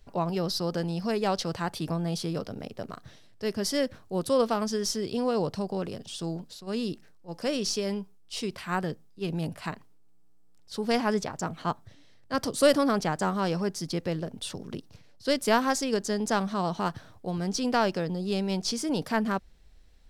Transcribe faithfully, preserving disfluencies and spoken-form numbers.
网友说的，你会要求他提供那些有的没的嘛？对，可是我做的方式是因为我透过脸书，所以我可以先去他的页面看，除非他是假账号，那所以通常假账号也会直接被冷处理。所以只要他是一个真账号的话，我们进到一个人的页面，其实你看他